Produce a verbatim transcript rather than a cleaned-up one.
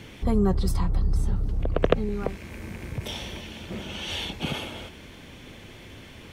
thing that just happened. So anyway.